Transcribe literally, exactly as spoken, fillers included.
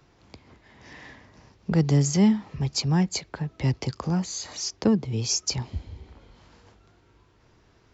гдз математика пятый класс сто двести